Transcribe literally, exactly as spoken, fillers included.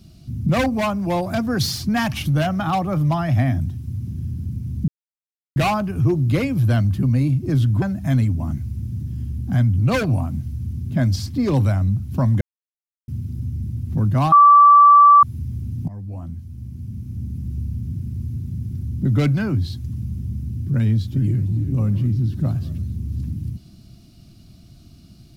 No one will ever snatch them out of my hand. God who gave them to me is greater than anyone, and no one can steal them from God. For God are one. The good news. Praise to you, Lord Jesus Christ.